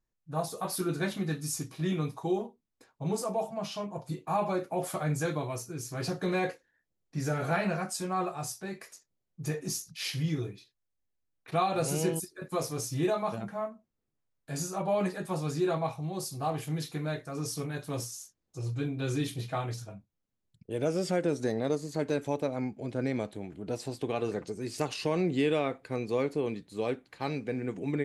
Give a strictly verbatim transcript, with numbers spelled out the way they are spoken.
Da hast du absolut recht mit der Disziplin und Co. Man muss aber auch mal schauen, ob die Arbeit auch für einen selber was ist. Weil ich habe gemerkt, dieser rein rationale Aspekt, der ist schwierig. Klar, das ist jetzt Mhm. nicht etwas, was jeder machen Ja. kann. Es ist aber auch nicht etwas, was jeder machen muss. Und da habe ich für mich gemerkt, das ist so ein etwas, das bin, da sehe ich mich gar nicht dran. Ja, das ist halt das Ding, ne? Das ist halt der Vorteil am Unternehmertum. Du- Das, was du gerade sagst. Also ich sag schon, jeder kann, sollte und soll, kann, wenn du eine unbedingt